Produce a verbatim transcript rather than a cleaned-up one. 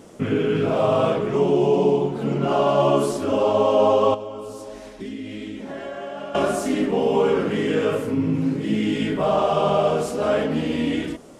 Milagro knaus los, die Herr sie wohl riefen, wie war's dein Lied.